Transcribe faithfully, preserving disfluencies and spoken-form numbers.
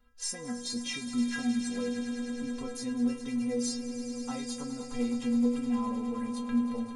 Singers, it should be translated. He puts in lifting his eyes from the page and looking out over his people.